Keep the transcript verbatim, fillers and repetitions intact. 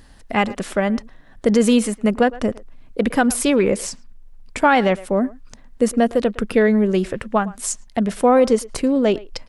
added the friend. "The disease is neglected. It becomes serious. Try, therefore, this method of procuring relief at once, and before it is too late."